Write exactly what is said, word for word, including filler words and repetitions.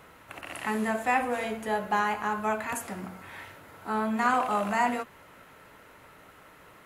and favored by our customer. Uh, now a value